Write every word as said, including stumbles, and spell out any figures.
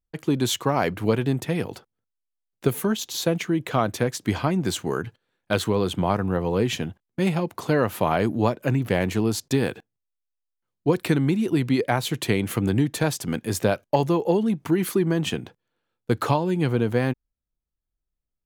correctly described what it entailed. The first century context behind this word, as well as modern revelation, may help clarify what an evangelist did. What can immediately be ascertained from the New Testament is that, although only briefly mentioned, the calling of an evangelist